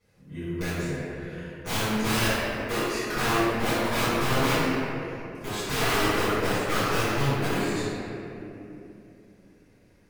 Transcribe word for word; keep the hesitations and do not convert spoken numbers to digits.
You mentioned